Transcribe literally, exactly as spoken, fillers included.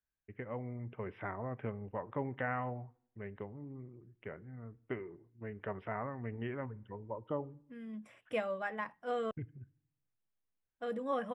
Thì cái ông thổi sáo là thường võ công cao, mình cũng kiểu như là tự mình cầm sáo là mình nghĩ là mình có võ công. Ừ, kiểu gọi là ờ ờ đúng rồi,